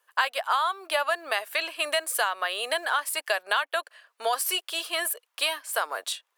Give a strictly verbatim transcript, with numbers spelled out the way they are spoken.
اگہ عام گیون محفل ہندین سامعینن آسہ کرناٹک موسیقی ہنز کینٛہہ سمجھ۔